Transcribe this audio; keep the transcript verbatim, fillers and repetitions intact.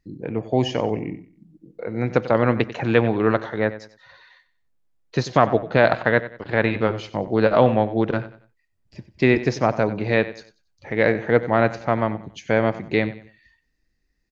الوحوش او ال- اللي انت بتعملهم بيتكلموا بيقولوا لك حاجات، تسمع بكاء حاجات غريبة مش موجودة او موجودة، تبتدي تسمع توجيهات، حاجات حاجات معينة تفهمها ما كنتش فاهمها في الجيم.